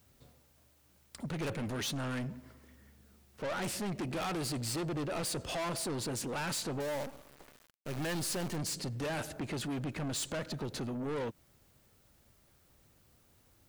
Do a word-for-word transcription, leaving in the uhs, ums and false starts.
I'll pick it up in verse nine. For I think that God has exhibited us apostles as last of all, like men sentenced to death because we have become a spectacle to the world.